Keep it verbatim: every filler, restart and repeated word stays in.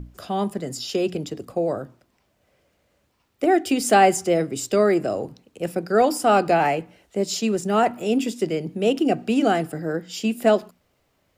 confidence shaken to the core. There are two sides to every story, though. If a girl saw a guy that she was not interested in making a beeline for her, she felt